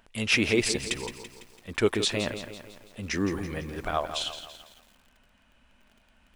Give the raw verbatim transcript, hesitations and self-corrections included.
And she hastened to him, and took his hand, and drew him into the palace.